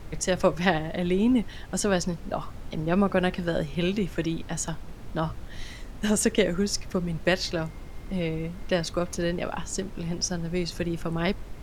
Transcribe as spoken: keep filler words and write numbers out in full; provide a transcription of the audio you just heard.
til at få være alene, og så var jeg sådan, nå, jamen jeg må godt nok have været heldig, fordi altså, nå, og så kan jeg huske på min bachelor, øh, da jeg skulle op til den, jeg var simpelthen så nervøs, fordi for mig